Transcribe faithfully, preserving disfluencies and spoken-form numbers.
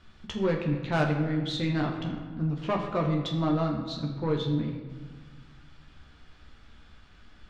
to work in a carding room soon after, and the fluff got into my lungs and poisoned me.